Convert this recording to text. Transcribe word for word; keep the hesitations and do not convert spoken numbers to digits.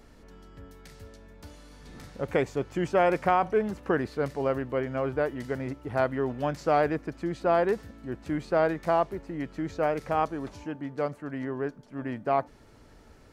Okay, so two-sided comping is pretty simple. Everybody knows that. You're going to have your one-sided to two-sided, your two-sided copy to your two-sided copy, which should be done through the, through the doc.